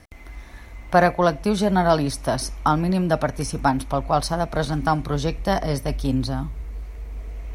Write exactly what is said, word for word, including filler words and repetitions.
Per a col·lectius generalistes, el mínim de participants pel qual s'ha de presentar un projecte és de quinze.